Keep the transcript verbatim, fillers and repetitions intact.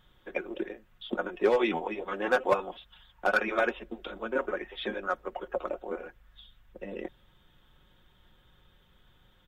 espero que solamente hoy o hoy o mañana podamos arribar a ese punto de encuentro para que se lleven una propuesta para poder eh,